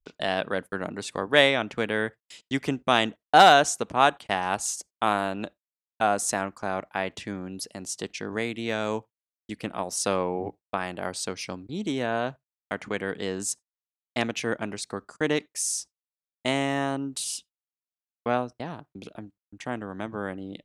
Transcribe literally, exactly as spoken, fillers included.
at Redford underscore Ray on Twitter. You can find us, the podcast, on uh, SoundCloud, iTunes, and Stitcher Radio. You can also find our social media. Our Twitter is amateur underscore critics. And, well, yeah, I'm, I'm trying to remember any